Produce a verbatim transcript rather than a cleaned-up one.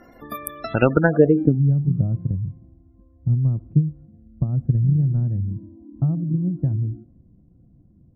रब ना करे कभी आप उदास रहें, हम आपके पास रहें या ना रहें, आप जिन्हें चाहें